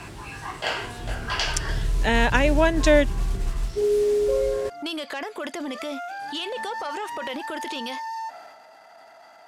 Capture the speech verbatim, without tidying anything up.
I wondered. நீங்க கடன் கொடுத்தவனுக்கு என்னைக்கோ பவர் ஆஃப் பட்டனை கொடுத்துட்டீங்க.